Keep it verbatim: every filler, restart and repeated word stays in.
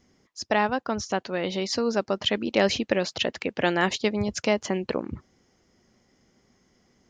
Zpráva konstatuje, že jsou zapotřebí další prostředky pro návštěvnické centrum.